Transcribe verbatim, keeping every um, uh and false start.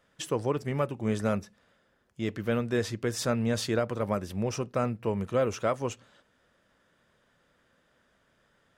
Στο βόρειο τμήμα του Queensland, οι επιβαίνοντες υπέστησαν μια σειρά από τραυματισμούς όταν το μικρό αεροσκάφος